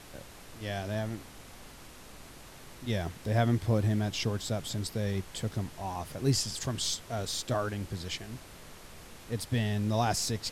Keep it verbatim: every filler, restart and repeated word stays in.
Yeah, they haven't. Yeah, they haven't put him at shortstop since they took him off. At least it's from a starting position. It's been the last six